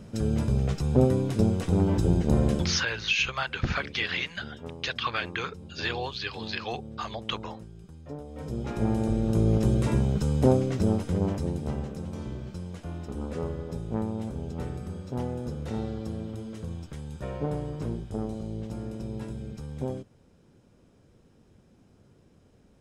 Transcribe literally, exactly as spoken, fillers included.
seize chemin de Falguérine, quatre-vingt-deux, zéro zéro zéro à Montauban.